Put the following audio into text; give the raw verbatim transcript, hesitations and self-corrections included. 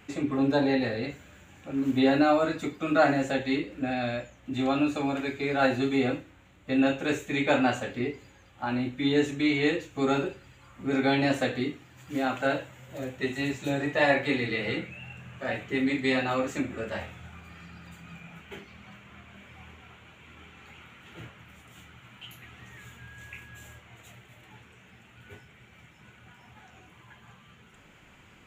शिंपडून झालेले आहे, पण बियाणावर चिकटून राहण्यासाठी जीवाणुसंवर्धक हे रायझोबियम हे नत्र स्थिरीकरणासाठी आणि पी एस बी हे स्फुरद विरघळण्यासाठी मी आता त्याची स्लरी तयार केलेली आहे काय ते मी बियाणावर शिंपडत आहे.